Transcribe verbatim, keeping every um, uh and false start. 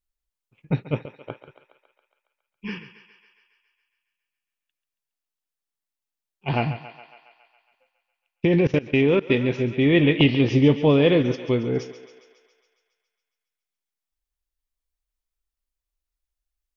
Ajá. Tiene sentido, tiene sentido y, le- y recibió poderes después de eso.